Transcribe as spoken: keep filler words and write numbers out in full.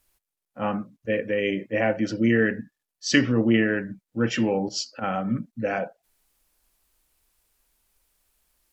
Um, they, they, they have these weird, super weird rituals um, that